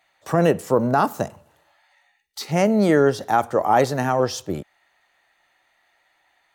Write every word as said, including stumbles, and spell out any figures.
printed from nothing. Ten years after Eisenhower's speech,